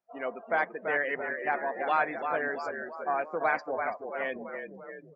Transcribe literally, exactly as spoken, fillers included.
you know, the fact that they're able to cap off a lot of these players, uh, it's their last World Cup, and